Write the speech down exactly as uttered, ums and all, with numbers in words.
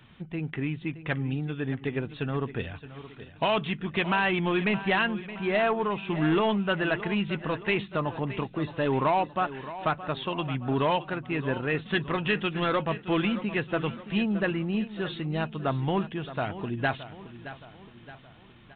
in crisi il cammino dell'integrazione europea. Oggi più che mai i movimenti anti-euro sull'onda della crisi protestano contro questa Europa fatta solo di burocrati e del resto il progetto di un'Europa politica è stato fin dall'inizio segnato da molti ostacoli, da